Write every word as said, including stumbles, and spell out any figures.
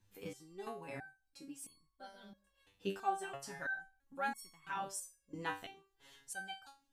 but is nowhere to be seen. He calls out to her, runs through the house, nothing. So Nick